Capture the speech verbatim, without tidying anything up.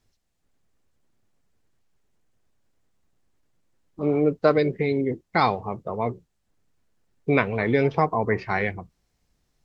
มันจะเป็นเพลงยุคเก่าครับแต่ว่าหนังหลายเรื่องชอบเอาไปใช้อะครับ